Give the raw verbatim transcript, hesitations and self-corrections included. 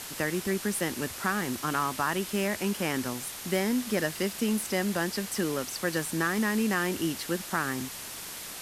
thirty-three percent with Prime on all body care and candles. Then get a fifteen stem bunch of tulips for just nine ninety-nine each with Prime.